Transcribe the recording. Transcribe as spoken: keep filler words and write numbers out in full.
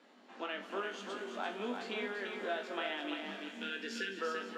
When I first, I moved here uh, to Miami, uh, December